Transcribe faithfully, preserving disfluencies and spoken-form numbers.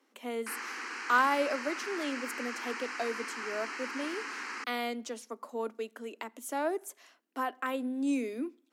because I originally was going to take it over to Europe with me and just record weekly episodes, but I knew